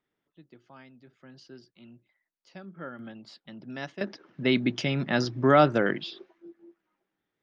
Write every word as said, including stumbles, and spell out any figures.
To define differences in temperament and method, they became as brothers.